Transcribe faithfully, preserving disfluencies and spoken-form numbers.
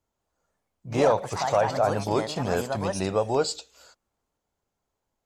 Georg bestreicht eine Brötchenhälfte mit Leberwurst.